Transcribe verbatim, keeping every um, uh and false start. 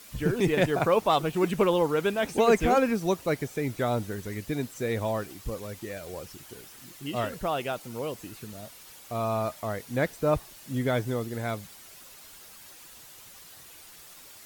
jersey yeah. as your profile picture. Would you put a little ribbon next well, to it? Well, it kind of just looked like a Saint John's jersey. Like it didn't say Hardy, but like yeah, it was his jersey. He right. probably got some royalties from that. Uh, all right, next up, you guys knew I was gonna have